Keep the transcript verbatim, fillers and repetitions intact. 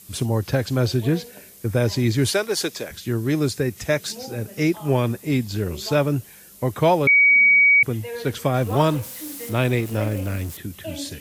some more text messages, if that's easier. Send us a text. Your real estate texts at eight one eight zero seven or call us at six five one, nine eight nine, nine two two six.